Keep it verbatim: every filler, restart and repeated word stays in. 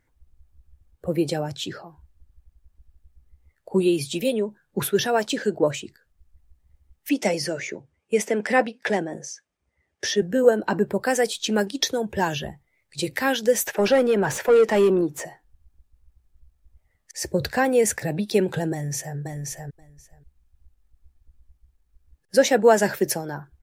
powiedziała cicho. Ku jej zdziwieniu usłyszała cichy głosik. Witaj, Zosiu, jestem krabik Klemens. Przybyłem, aby pokazać ci magiczną plażę, gdzie każde stworzenie ma swoje tajemnice. Spotkanie z krabikiem Klemensem. Zosia była zachwycona.